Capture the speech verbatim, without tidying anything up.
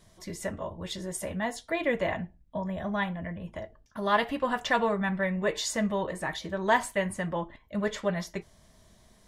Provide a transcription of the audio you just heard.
to symbol, which is the same as greater than, only a line underneath it. A lot of people have trouble remembering which symbol is actually the less than symbol and which one is the